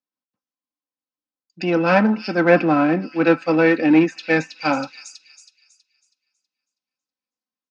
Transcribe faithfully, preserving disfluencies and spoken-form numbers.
The alignment for the red line would have followed an east-west path.